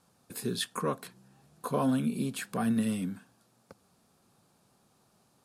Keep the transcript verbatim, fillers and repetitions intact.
with his crook, calling each by name.